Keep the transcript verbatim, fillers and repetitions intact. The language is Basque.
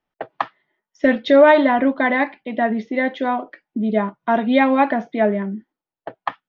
Zertxobait larrukarak eta distiratsuak dira, argiagoak azpialdean.